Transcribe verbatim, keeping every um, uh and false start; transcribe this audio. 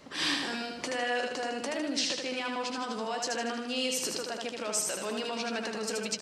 Te, ten termin szczepienia można odwołać, ale no nie jest to takie proste, bo nie możemy tego zrobić